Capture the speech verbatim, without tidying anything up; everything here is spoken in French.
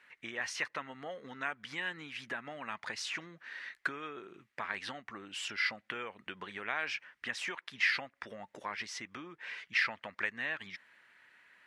Et à certains moments, on a bien évidemment l'impression que, par exemple, ce chanteur de briolage, bien sûr qu'il chante pour encourager ses bœufs, il chante en plein air, il